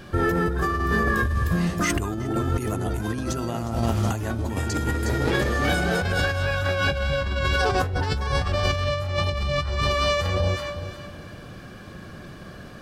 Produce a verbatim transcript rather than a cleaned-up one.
Čtou Ivana Uhlířová a Jan Kolařík.